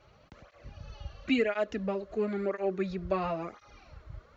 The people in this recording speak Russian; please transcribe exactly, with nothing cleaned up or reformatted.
пираты балконом роба ебала